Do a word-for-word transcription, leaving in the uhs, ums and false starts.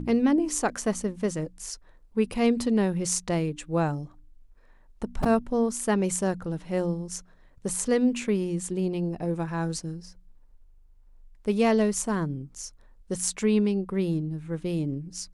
In many successive visits, we came to know his stage well. The purple semicircle of hills, the slim trees leaning over houses, the yellow sands, the streaming green of ravines,